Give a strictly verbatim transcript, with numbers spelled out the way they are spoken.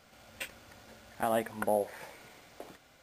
I like them both.